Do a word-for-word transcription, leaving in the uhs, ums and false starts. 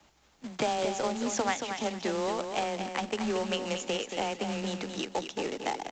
there's only so much you can do, and I think you will make mistakes, and I think you need to be okay with that.